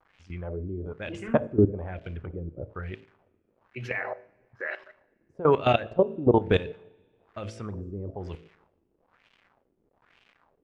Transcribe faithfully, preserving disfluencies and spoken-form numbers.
You never knew that that mm-hmm. disaster was going to happen to begin with, right? Exactly. Exactly. So uh, tell us a little bit of some examples of